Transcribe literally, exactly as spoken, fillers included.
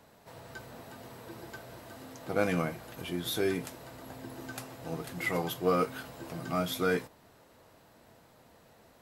But anyway, as you see, all the controls work quite nicely.